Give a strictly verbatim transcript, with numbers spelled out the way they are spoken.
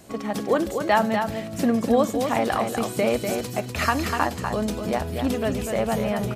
hat und, und damit, damit zu einem großen Teil auch sich selbst erkannt hat und ja, viel über sich selber lernen